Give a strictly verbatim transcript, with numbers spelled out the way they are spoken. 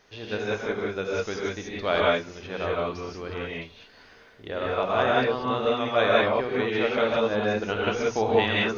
dessas coisas, dessas coisas espirituais no geral do, do Oriente. E ela fala, ah, eu tô andando em Nova York, eu vejo aquelas mulheres brancas correndo